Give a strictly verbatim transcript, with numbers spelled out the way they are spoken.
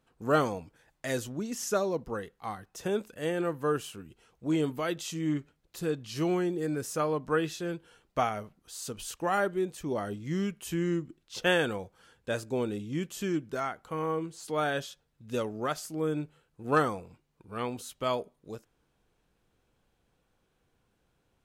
realm. As we celebrate our tenth anniversary, we invite you to join in the celebration by subscribing to our YouTube channel. That's going to youtube.com slash the wrestling realm. Realm spelt with